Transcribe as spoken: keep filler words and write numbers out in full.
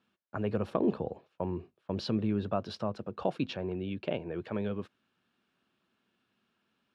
and they got a phone call from from somebody who was about to start up a coffee chain in the U K, and they were coming over